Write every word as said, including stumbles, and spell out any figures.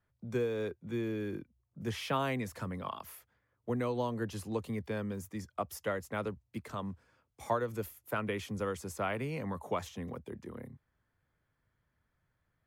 the the the shine is coming off. We're no longer just looking at them as these upstarts. Now they've become part of the foundations of our society, and we're questioning what they're doing.